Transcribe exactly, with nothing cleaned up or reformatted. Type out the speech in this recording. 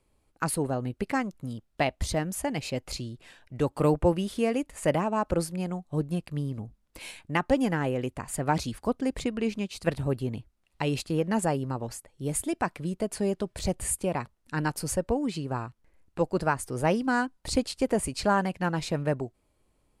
A jsou velmi pikantní, pepřem se nešetří, do kroupových jelit se dává pro změnu hodně kmínu. Naplněná jelita se vaří v kotli přibližně čtvrt hodiny. A ještě jedna zajímavost, jestli pak víte, co je to předstěra a na co se používá. Pokud vás to zajímá, přečtěte si článek na našem webu.